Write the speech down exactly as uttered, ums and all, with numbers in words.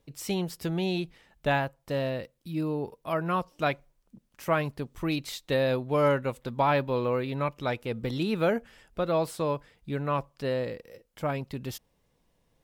it seems to me that uh, you are not like trying to preach the word of the Bible, or you're not like a believer, but also you're not uh, trying to dis-